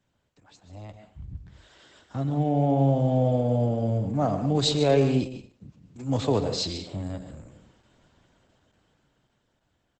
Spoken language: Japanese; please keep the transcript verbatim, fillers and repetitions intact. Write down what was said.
出ましたね。あのー、まあ申し合いもそうだし、うん、